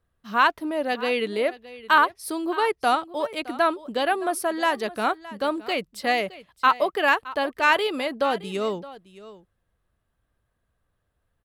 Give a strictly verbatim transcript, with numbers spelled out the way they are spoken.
हाथमे रगड़ि लेब आ सुँघबै तँ ओ एकदम गरम मसल्ला जकाँ गमकैत छै आ ओकरा तरकारीमे दऽ दियौ।